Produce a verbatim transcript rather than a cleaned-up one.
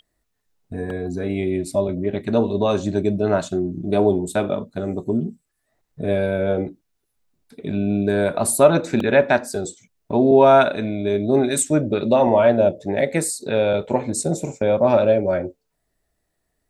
آه، زي صالة كبيرة كده، والإضاءة شديدة جدا عشان جو المسابقة والكلام ده كله. آه، اللي أثرت في القراية بتاعت السنسور هو اللون الأسود بإضاءة معينة بتنعكس، آه، تروح للسنسور فيراها قراية معينة.